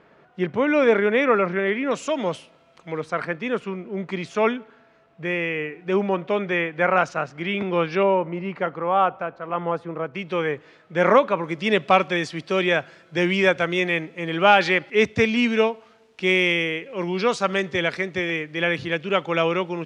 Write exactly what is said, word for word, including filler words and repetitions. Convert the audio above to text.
Y el pueblo de Río Negro, los rionegrinos, somos, como los argentinos, un, un crisol de, de un montón de, de razas. Gringos, yo, mirica, croata, charlamos hace un ratito de, de Roca, porque tiene parte de su historia de vida también en, en el Valle. Este libro que orgullosamente la gente de, de la legislatura colaboró con